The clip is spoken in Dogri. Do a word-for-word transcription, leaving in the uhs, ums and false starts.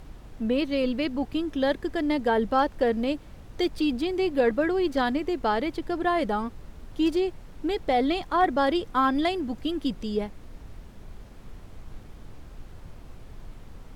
में रेलवे बुकिंग क्लर्क कन्नै गल्ल बात करने ते चीजें दे गड़बड़ होई जाने दे बारे च घबराए दा आं की जे में पैह्लें हर बारी आनलाइन बुकिंग कीती ऐ।